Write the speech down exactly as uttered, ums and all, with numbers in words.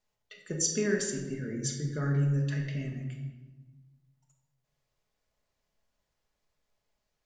to conspiracy theories regarding the Titanic.